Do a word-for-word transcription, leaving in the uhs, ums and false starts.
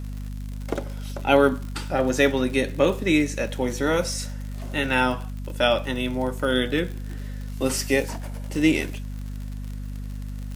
I were I was able to get both of these at Toys R Us, and now, without any more further ado, let's get to the end.